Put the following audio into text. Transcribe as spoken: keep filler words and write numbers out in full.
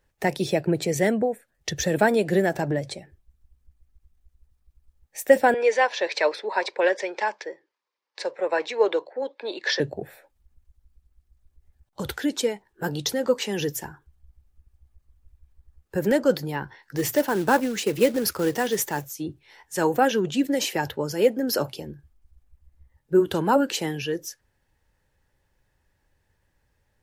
takich jak mycie zębów czy przerwanie gry na tablecie. Stefan nie zawsze chciał słuchać poleceń taty, co prowadziło do kłótni i krzyków. Odkrycie magicznego księżyca. Pewnego dnia, gdy Stefan bawił się w jednym z korytarzy stacji, zauważył dziwne światło za jednym z okien. Był to mały księżyc,